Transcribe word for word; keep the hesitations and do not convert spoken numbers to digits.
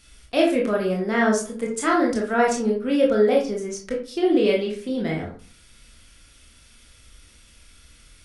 Everybody announced that the talent of writing agreeable letters is peculiarly female.